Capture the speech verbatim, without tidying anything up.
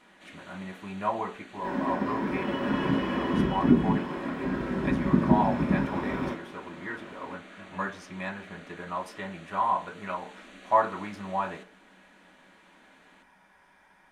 I mean, if we know where people are, are located, then we can, you know, respond accordingly. I mean, as you recall, we had tornadoes here several years ago, and mm-hmm. emergency management did an outstanding job. But, you know, part of the reason why they